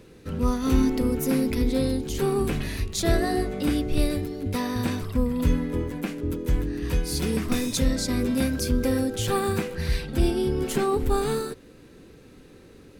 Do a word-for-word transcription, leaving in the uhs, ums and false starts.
我独自看日出，这一片大湖，喜欢这扇年轻的窗，映出我。